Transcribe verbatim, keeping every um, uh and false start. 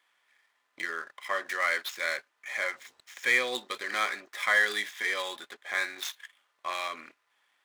your hard drives that have failed, but they're not entirely failed. It depends. Um,